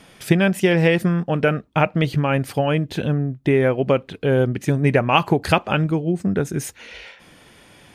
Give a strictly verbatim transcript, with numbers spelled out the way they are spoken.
finanziell helfen. Und dann hat mich mein Freund, ähm, der Robert, äh, beziehungsweise nee, der Marco Krapp angerufen. Das ist